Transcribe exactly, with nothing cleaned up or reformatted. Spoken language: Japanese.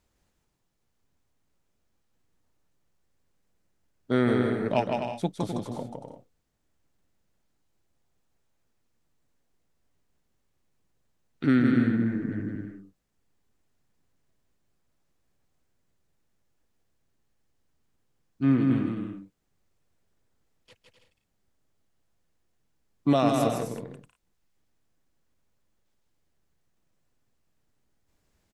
うん。あ、そっかそっかそっか。うん。うんうんうんうん。うんうん。まあ、そうそうそう。